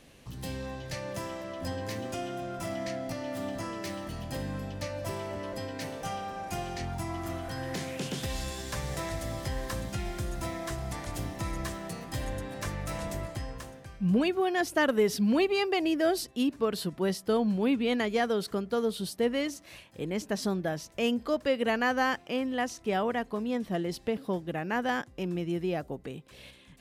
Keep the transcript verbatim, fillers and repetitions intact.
Muy buenas tardes, muy bienvenidos y por supuesto muy bien hallados con todos ustedes en estas ondas en COPE Granada, en las que ahora comienza el Espejo Granada en Mediodía COPE.